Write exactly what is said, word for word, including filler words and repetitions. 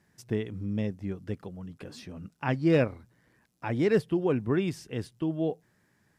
este medio de comunicación. Ayer, ayer estuvo el Breeze, estuvo